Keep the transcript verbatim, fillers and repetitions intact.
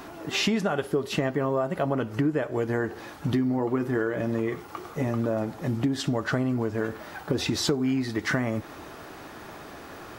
she's not a field champion, although I think I'm going to do that with her, do more with her, and the and uh, and do some more training with her because she's so easy to train.